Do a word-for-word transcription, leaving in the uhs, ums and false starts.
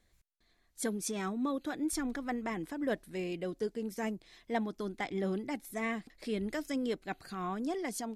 Chồng chéo, mâu thuẫn trong các văn bản pháp luật về đầu tư kinh doanh là một tồn tại lớn đặt ra, khiến các doanh nghiệp gặp khó, nhất là trong